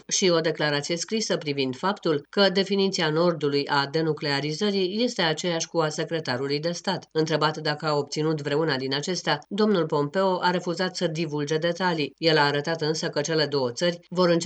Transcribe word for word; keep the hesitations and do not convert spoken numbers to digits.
Și o declarație scrisă privind faptul că definiția Nordului a denuclearizării este aceeași cu a secretarului de stat. Întrebat dacă a obținut vreuna din acestea, domnul Pompeo a refuzat să divulge detalii. El a arătat însă că cele două țări vor încerca